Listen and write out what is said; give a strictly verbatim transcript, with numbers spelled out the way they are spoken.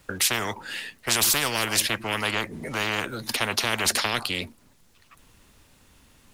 too, because you'll see a lot of these people when they get they kind of tagged as cocky.